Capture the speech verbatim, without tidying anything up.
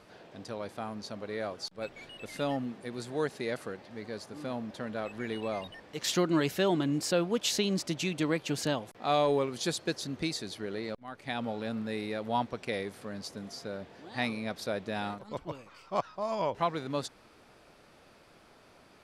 until I found somebody else. But the film, it was worth the effort because the film turned out really well. Extraordinary film. And so which scenes did you direct yourself? Oh, well, it was just bits and pieces, really. Mark Hamill in the uh, Wampa Cave, for instance, uh, wow. hanging upside down. Probably the most